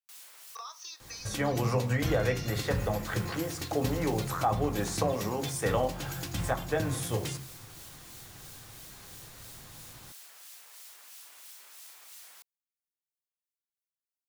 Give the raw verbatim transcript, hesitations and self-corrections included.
Aujourd'hui, avec les chefs d'entreprise commis aux travaux de cent jours selon certaines sources.